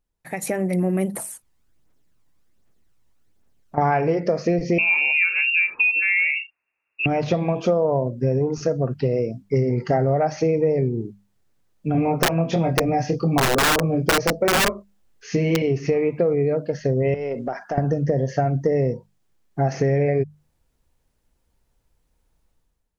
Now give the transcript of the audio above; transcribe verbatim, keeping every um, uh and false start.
Relajación del momento. Ah, listo, sí, sí. No he hecho mucho de dulce porque el calor así del... No me gusta mucho meterme así como al horno y todo eso, pero sí, sí he visto videos que se ve bastante interesante hacer